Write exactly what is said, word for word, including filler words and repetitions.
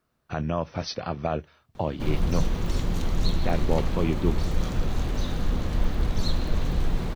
حنا فصل اول آیه نه. در باب‌های دو